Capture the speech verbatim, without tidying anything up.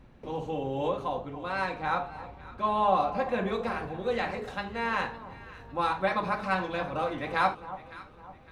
โอ้โหขอบคุณมากครับก็ถ้าเกิดมีโอกาสผมก็อยากให้ครั้งหน้ามาแวะมาพักทางโรงแรมของเราอีกนะครับ